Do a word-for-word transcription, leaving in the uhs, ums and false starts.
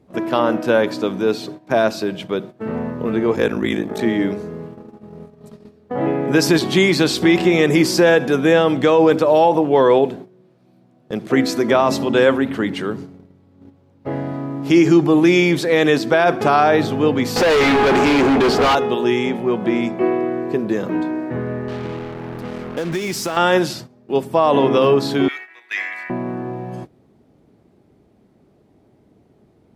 the context of this passage, but I wanted to go ahead and read it to you. This is Jesus speaking, and he said to them, "Go into all the world and preach the gospel to every creature. He who believes and is baptized will be saved, but he who does not believe will be condemned. And these signs will follow those who